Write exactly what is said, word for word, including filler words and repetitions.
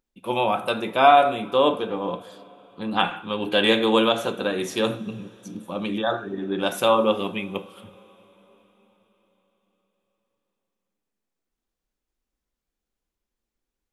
Y como bastante carne y todo, pero nada, me gustaría que vuelva esa tradición familiar de- del asado los domingos.